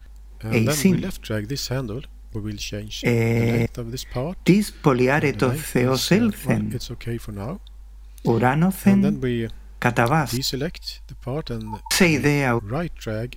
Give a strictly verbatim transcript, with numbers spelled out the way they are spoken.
And then we left drag this handle. We will change the length of this part. Τις πολυάρετο Θεός-έλθεν, ουράνωθεν κατά βάση. Σε ιδέα right drag